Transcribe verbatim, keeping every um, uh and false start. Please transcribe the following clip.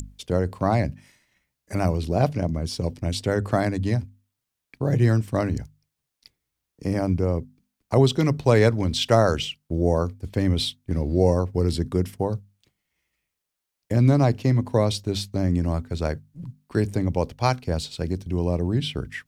started crying. And I was laughing at myself, and I started crying again, right here in front of you. And uh, I was going to play Edwin Starr's War, the famous, you know, War, What Is It Good For? And then I came across this thing, you know, because I, great thing about the podcast is I get to do a lot of research.